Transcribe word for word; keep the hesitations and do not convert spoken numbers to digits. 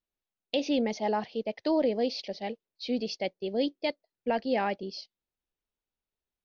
Esimesel arhitektuurivõistlusel süüdistati võitjat plagiaadis.